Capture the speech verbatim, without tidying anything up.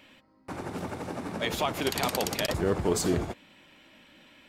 Are you flying through the catapult, okay? You're a pussy.